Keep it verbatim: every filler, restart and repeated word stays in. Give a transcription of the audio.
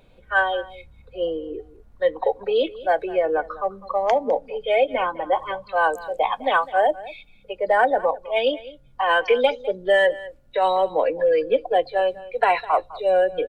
hai thì mình cũng biết là bây giờ là không có một cái ghế nào mà nó an toàn cho đảng nào hết, thì cái đó là một cái à, cái lesson learn cho mọi người, nhất là cho cái bài học cho những